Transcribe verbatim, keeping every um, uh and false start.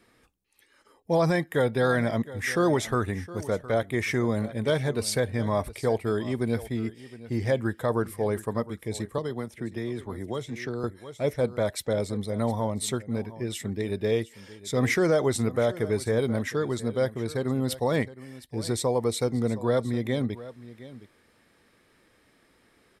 Well, I think uh, Darren, I'm sure, was hurting with that back issue, and, and that had to set him off kilter, even if he, he had recovered fully from it, because he probably went through days where he wasn't sure. I've had back spasms. I know how uncertain it is from day to day. So I'm sure that was in the back of his head, and I'm sure it was in the back of his head when he was playing. Is this all of a sudden going to grab me again?